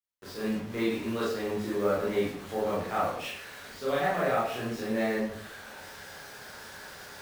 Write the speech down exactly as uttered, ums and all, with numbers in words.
and maybe enlisting to uh, the Navy before going to college. So I had my options, and then